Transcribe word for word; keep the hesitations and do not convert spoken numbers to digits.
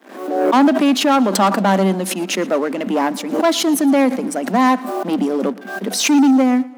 on the Patreon. We'll talk about it in the future, but we're going to be answering questions in there, things like that, maybe a little bit of streaming there.